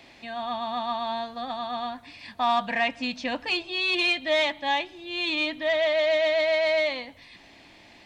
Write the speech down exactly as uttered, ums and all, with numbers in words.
А братічок їде та їде.